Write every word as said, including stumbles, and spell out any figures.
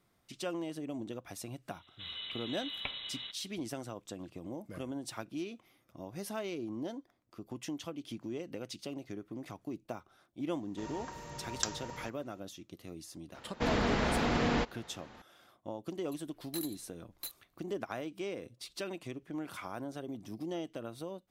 직장 내에서 이런 문제가 발생했다. 그러면 십 인 이상 사업장일 경우 네. 그러면 자기 회사에 있는 그 고충 처리 기구에 내가 직장 내 괴롭힘을 겪고 있다. 이런 문제로 자기 절차를 밟아 나갈 수 있게 되어 있습니다. 첫 단계. 그렇죠. 어 근데 여기서도 구분이 있어요. 근데 나에게 직장 내 괴롭힘을 가하는 사람이 누구냐에 따라서